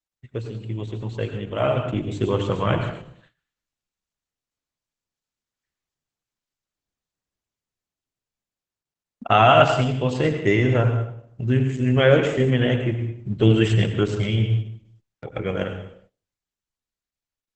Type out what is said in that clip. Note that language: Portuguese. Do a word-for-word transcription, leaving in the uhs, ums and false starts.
Tipo assim, que você consegue lembrar, que você gosta mais? Ah, sim, com certeza. Um dos, dos maiores filmes, né? Que em todos os tempos, assim, a galera.